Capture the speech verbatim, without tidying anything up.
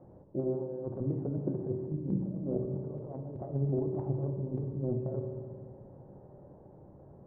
وكان بيشوف الناس اللي فاسدين، فاهم، وفي نفس الوقت عمال يتعامل يموت حشرات من جسمه ومش عارف